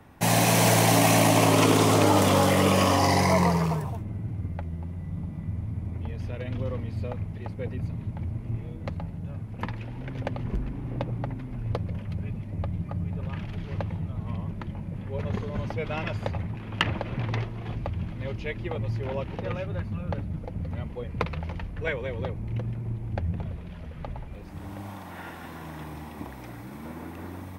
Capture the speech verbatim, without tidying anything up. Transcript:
Mi je sa Wranglerom i sa trideset peticom. U odnosu na ono sve danas. Neočekivano si ovo lako prošlo. Levo desno, levo desno. Nemam pojma. Levo, levo, levo.